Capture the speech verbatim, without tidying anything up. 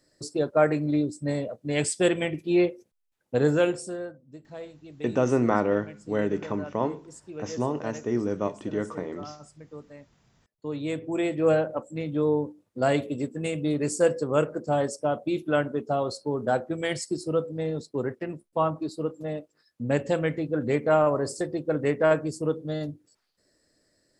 उसके अकॉर्डिंगली उसने अपने एक्सपेरिमेंट किए, रिजल्ट्स दिखाए कि it doesn't matter where they come from as long as they live up to their claims. तो ये पूरे जो है अपनी जो लाइक जितने भी रिसर्च वर्क था इसका पी प्लांट पे था, उसको डॉक्यूमेंट्स की सूरत में, उसको रिटन फॉर्म की सूरत में, मैथमेटिकल डेटा और एस्थेटिकल डेटा की सूरत में